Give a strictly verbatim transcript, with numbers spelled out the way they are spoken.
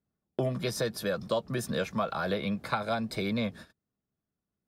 umgesetzt werden. Dort müssen erstmal alle in Quarantäne.